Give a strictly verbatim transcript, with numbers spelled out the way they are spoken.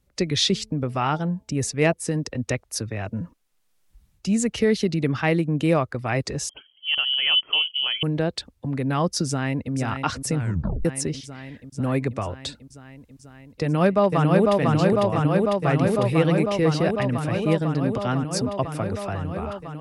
Geschichten bewahren, die es wert sind, entdeckt zu werden. Diese Kirche, die dem heiligen Georg geweiht ist, um genau zu sein, im Jahr achtzehnhundertvierzig neu gebaut. Der Neubau war notwendig, weil die vorherige Kirche einem verheerenden Brand zum Opfer gefallen war.